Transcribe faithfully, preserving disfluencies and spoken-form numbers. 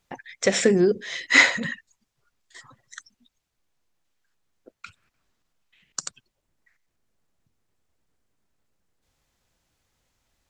จะซื้อ